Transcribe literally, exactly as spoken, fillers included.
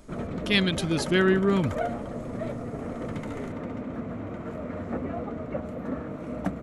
came into this very room.